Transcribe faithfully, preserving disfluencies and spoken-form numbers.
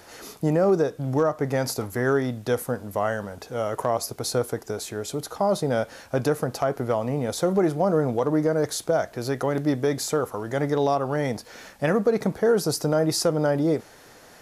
You know that we're up against a very different environment uh, across the Pacific this year, so it's causing a, a different type of El Nino. So everybody's wondering, what are we going to expect? Is it going to be a big surf? Are we going to get a lot of rains? And everybody compares this to ninety-seven, ninety-eight.